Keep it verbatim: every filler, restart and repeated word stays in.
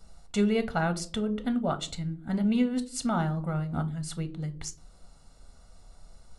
Julia Cloud stood and watched him, an amused smile growing on her sweet lips.